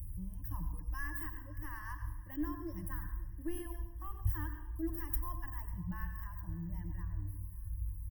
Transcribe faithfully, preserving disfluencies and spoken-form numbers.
ขอบคุณมากค่ะคุณลูกค้าและนอกเหนือจากวิวห้องพักคุณลูกค้าชอบอะไรอีกบ้างคะของโรงแรมเรา